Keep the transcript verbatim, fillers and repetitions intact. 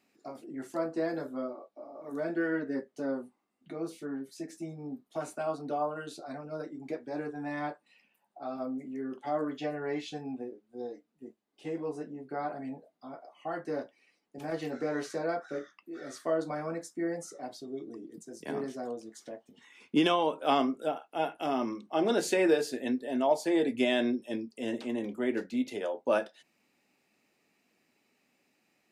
of your front end of a, a render that uh, goes for sixteen plus thousand dollars. I don't know that you can get better than that. Um, your power regeneration, the, the, the cables that you've got, I mean, uh, hard to imagine a better setup, but as far as my own experience, absolutely. It's as yeah. good as I was expecting. You know, um, uh, um, I'm going to say this, and, and I'll say it again and in, in, in greater detail, but